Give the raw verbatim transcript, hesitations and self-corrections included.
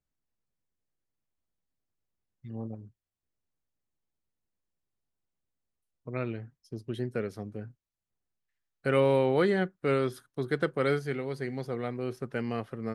Órale, órale, se escucha interesante. Pero oye, pues, pues ¿qué te parece si luego seguimos hablando de este tema, Fernando?